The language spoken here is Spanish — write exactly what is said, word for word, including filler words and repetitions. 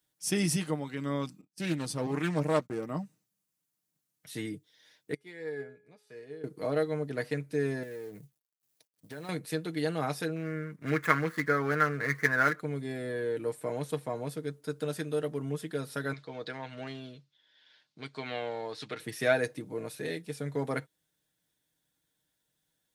Sí, sí, como que nos, sí, nos aburrimos rápido, ¿no? Sí, es que, no sé, ahora como que la gente, ya no, siento que ya no hacen mucha música buena en, en general, como que los famosos famosos que te están haciendo ahora por música sacan como temas muy, muy como superficiales, tipo, no sé, que son como para